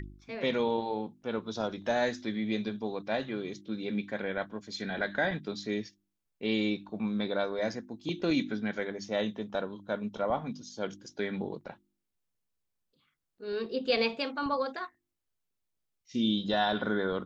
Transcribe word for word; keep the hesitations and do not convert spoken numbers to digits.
Chévere. pero, pero pues ahorita estoy viviendo en Bogotá, yo estudié mi carrera profesional acá, entonces eh, como me gradué hace poquito y pues me regresé a intentar buscar un trabajo, entonces ahorita estoy en Bogotá. Mm, ¿y tienes tiempo en Bogotá? Sí, ya alrededor